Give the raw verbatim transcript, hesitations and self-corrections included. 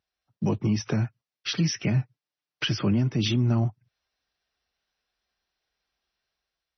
błotniste, śliskie, przysłonięte zimną,